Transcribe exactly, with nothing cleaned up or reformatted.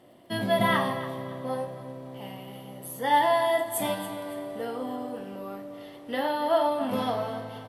But I won't hesitate no more, no more.